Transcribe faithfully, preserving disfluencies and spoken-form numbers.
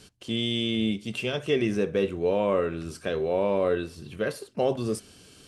que, que tinha aqueles é, Bed Wars, Sky Wars, diversos modos assim.